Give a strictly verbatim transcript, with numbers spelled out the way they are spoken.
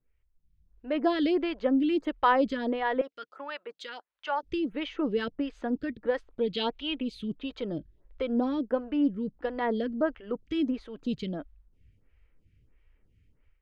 मेघालय दे जंगलें च पाए जाने आह्‌ले पक्खरुएं बिच्चा चौत्ती विश्व-व्यापी संकटग्रस्त प्रजातियें दी सूची च न ते नौ गंभीर रूप कन्नै लगभग लुप्तें दी सूची च न।